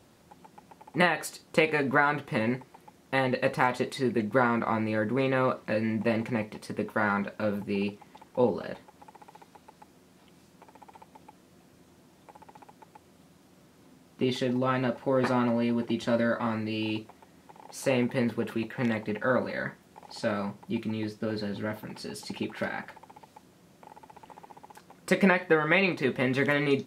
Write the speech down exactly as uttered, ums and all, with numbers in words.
Next, take a ground pin and attach it to the ground on the Arduino, and then connect it to the ground of the OLED. These should line up horizontally with each other on the same pins which we connected earlier, so you can use those as references to keep track. To connect the remaining two pins, you're going to need